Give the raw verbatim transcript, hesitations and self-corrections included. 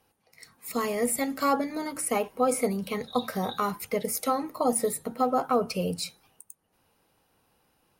Fires and carbon monoxide poisoning can occur after a storm causes a power outage.